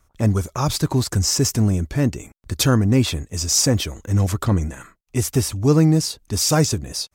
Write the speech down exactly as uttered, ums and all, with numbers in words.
And with obstacles consistently impending, determination is essential in overcoming them. It's this willingness, decisiveness,